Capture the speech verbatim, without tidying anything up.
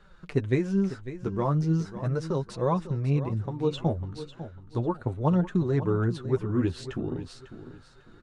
Kid vases, the bronzes, and the silks are often made in humblest homes, the work of one or two laborers with rudest tools.